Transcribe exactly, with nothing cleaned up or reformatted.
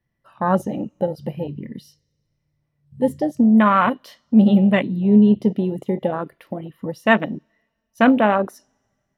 causing those behaviors. This does not mean that you need to be with your dog twenty-four seven. Some dogs